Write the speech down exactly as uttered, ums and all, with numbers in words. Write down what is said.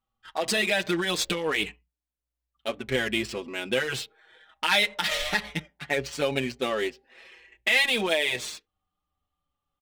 I'll tell you guys the real story of the Paradisals, man. There's, I, I have so many stories. Anyways,